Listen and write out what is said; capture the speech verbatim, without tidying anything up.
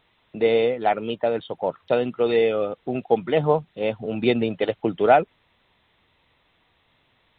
de la Ermita del Socorro. Está dentro de un complejo, es un bien de interés cultural.